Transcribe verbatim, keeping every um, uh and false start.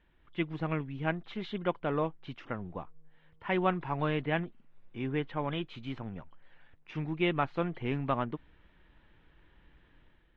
국제 구상을 위한 칠십일억 달러 지출하는과 타이완 방어에 대한 의회 차원의 지지 성명, 중국에 맞선 대응 방안도